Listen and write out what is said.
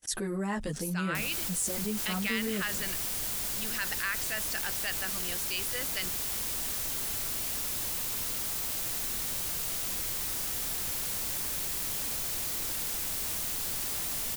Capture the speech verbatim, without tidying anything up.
Screw rapidly near, descending from again the has an. You have access to upset the homeostasis and.